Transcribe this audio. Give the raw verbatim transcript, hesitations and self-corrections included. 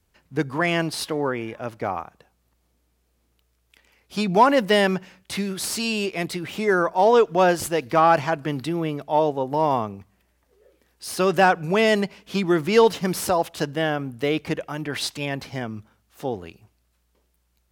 the grand story of God. He wanted them to see and to hear all it was that God had been doing all along, so that when he revealed himself to them, they could understand him fully.